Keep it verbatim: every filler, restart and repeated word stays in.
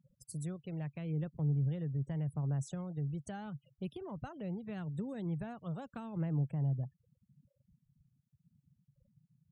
Studio Kim Lacaille est là pour nous livrer le bulletin d'information de huit heures. Et Kim, on parle d'un hiver doux, un hiver record même au Canada.